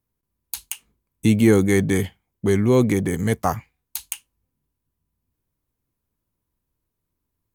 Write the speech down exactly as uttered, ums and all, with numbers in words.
igi ọ̀gẹ̀dẹ̀ pẹ̀lú ọ̀gẹ̀dẹ̀ mẹ́ta.